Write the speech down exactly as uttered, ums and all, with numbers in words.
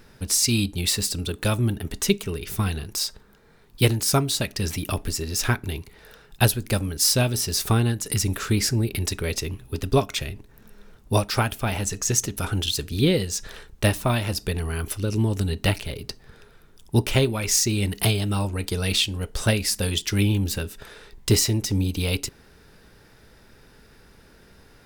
would seed new systems of government and particularly finance. Yet in some sectors the opposite is happening. As with government services, finance is increasingly integrating with the blockchain. While TradFi has existed for hundreds of years, DeFi has been around for little more than a decade. Will K Y C and A M L regulation replace those dreams of disintermediated